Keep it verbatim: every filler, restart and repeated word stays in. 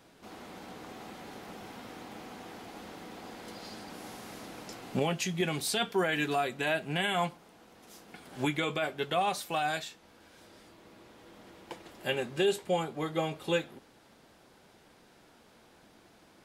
Once you get them separated like that, now we go back to DOS Flash, and at this point we're going to click